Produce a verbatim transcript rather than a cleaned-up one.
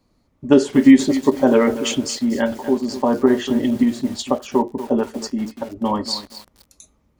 This reduces propeller efficiency and causes vibration-inducing structural propeller fatigue and noise.